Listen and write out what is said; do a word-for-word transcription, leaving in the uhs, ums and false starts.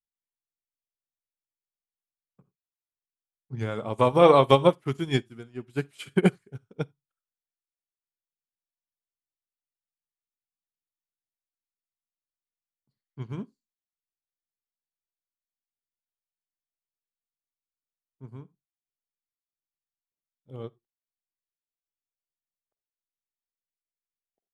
Yani adamlar adamlar kötü niyetli. Benim yapacak bir şey yok. Hı hı. Hı hı. Evet.